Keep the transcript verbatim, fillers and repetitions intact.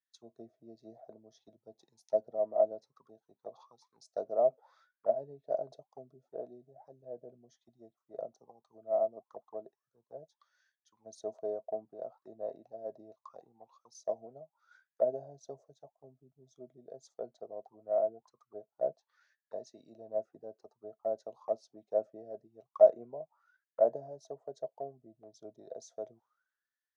كيفية حل مشكل بث إنستغرام على تطبيقك الخاص إنستغرام. ما عليك أن تقوم بفعله لحل هذا المشكل يكفي أن تضغط هنا على الضبط والإعدادات، ثم سوف يقوم بأخذنا إلى هذه القائمة الخاصة هنا. بعدها سوف تقوم بالنزول للأسفل، تضغط هنا على التطبيقات، تأتي إلى نافذة التطبيقات الخاص بك في هذه القائمة. بعدها سوف تقوم بالنزول للأسفل.